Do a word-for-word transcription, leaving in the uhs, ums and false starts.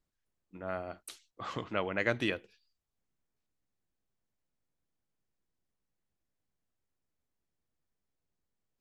Una, una buena cantidad.